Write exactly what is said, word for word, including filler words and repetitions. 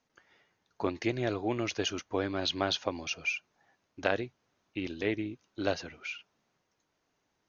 Contiene algunos de sus poemas más famosos: "Daddy" y "Lady Lazarus".